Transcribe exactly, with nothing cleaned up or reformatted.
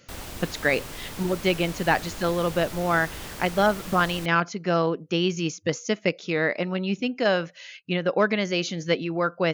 That's great, and we'll dig into that just a little bit more. I'd love, Bonnie, now to go Daisy specific here. And when you think of, you know, the organizations that you work with